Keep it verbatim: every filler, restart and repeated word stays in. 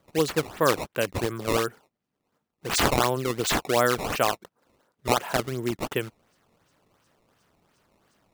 was the first that Jim heard, the sound of the squire's shop not having reached him.